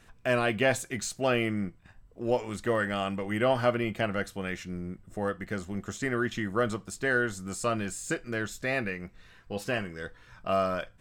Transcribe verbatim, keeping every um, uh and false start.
and I guess explain what was going on, but we don't have any kind of explanation for it, because when Christina Ricci runs up the stairs, the son is sitting there standing, well, standing there, uh,